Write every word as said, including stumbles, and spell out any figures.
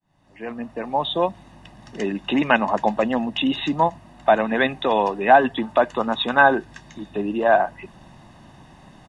Realmente hermoso, el clima nos acompañó muchísimo para un evento de alto impacto nacional y te diría